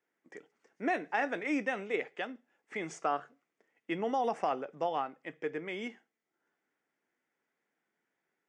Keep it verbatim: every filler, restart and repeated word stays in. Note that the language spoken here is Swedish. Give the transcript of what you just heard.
till. Men även i den leken finns där i normala fall bara en epidemi